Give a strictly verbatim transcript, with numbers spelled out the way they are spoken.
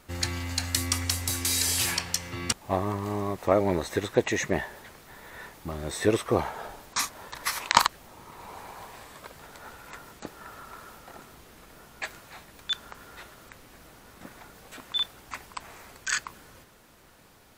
А, това е манастирска чешме. Манастирско.